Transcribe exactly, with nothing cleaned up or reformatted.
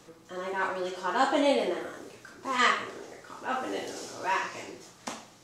And I got really caught up in it, and then I'd come back, and then I got caught up in it, and then go back, and